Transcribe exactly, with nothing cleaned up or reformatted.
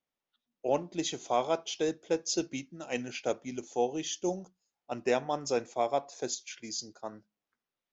Ordentliche Fahrradstellplätze bieten eine stabile Vorrichtung, an der man sein Fahrrad festschließen kann.